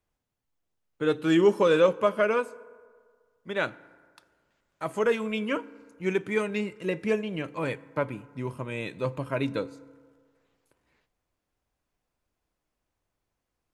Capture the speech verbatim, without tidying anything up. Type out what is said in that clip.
Pero tu dibujo de dos pájaros, mira, afuera hay un niño, yo le pido, le pido al niño, oye, papi, dibújame dos pajaritos.